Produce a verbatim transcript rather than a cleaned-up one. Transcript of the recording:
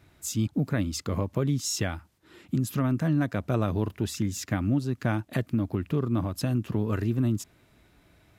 ukraińskiego Polissia. Instrumentalna kapela hurtu Silska Muzyka etnokulturnego centru Rivneńskiego